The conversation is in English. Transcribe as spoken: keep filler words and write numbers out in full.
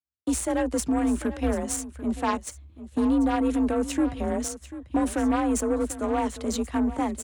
He set out this morning for Paris. In fact, you need not even go through Paris. Montfermeil is a little to the left as you come thence.